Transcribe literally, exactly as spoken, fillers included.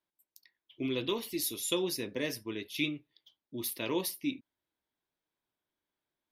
V mladosti so solze brez bolečin, v starosti